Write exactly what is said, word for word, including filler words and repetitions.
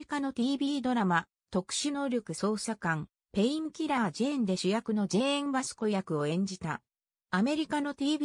メリカの ティービー ドラマ、特殊能力捜査官、ペインキラー・ジェーンで主役のジェーン・バスコ役を演じた。アメリカの ティービー